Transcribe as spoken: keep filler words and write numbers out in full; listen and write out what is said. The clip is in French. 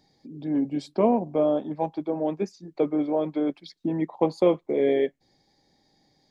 du, du store, ben, ils vont te demander si tu as besoin de tout ce qui est Microsoft et